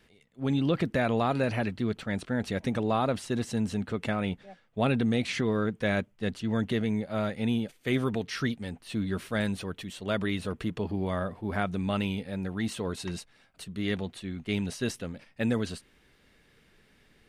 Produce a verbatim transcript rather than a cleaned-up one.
when you look at that, a lot of that had to do with transparency. I think a lot of citizens in Cook County yeah. wanted to make sure that, that you weren't giving uh, any favorable treatment to your friends or to celebrities or people who are who have the money and the resources to be able to game the system. And there was a